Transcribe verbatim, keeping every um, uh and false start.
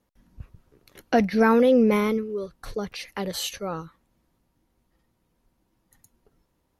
A drowning man will clutch at a straw.